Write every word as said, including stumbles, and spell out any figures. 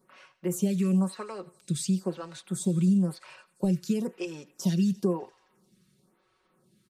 decía yo, no solo tus hijos, vamos, tus sobrinos, cualquier eh, chavito